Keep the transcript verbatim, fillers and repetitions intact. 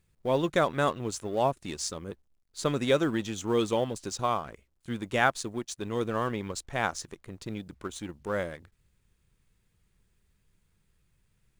While Lookout Mountain was the loftiest summit, some of the other ridges rose almost as high, through the gaps of which the Northern Army must pass if it continued the pursuit of Bragg.